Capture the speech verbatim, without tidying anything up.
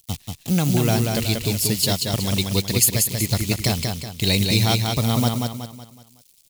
enam bulan terhitung sejak Permendikbud Ristek diterbitkan. Di lain pihak, pengamat